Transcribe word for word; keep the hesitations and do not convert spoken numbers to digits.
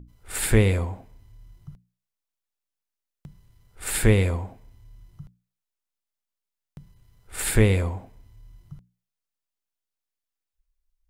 feo, feo, feo.